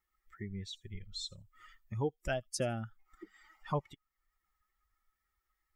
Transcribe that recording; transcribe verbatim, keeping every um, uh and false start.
previous videos. So I hope that uh, helped you.